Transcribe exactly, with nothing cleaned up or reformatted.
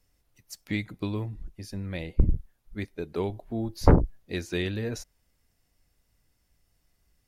Its peak bloom is in May, with the dogwoods, azaleas